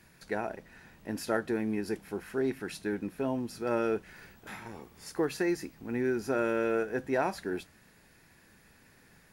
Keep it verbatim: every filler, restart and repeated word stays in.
guy and start doing music for free for student films. Uh, Scorsese, when he was uh, at the Oscars.